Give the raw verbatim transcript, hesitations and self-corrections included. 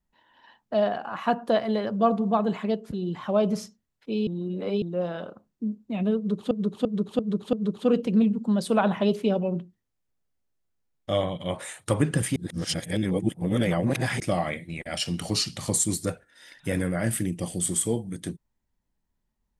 حتى برضو بعض الحاجات في الحوادث في يعني دكتور دكتور دكتور دكتور دكتور التجميل بيكون مسؤول عن حاجات فيها برضو. اه اه طب انت في يعني وانا يعني عمرها هيطلع يعني عشان تخش التخصص ده، يعني انا عارف ان التخصصات بتبقى